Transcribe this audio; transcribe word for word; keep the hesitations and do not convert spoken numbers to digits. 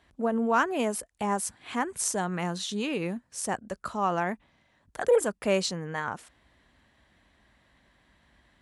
When one is as handsome as you, said the caller, that is occasion enough.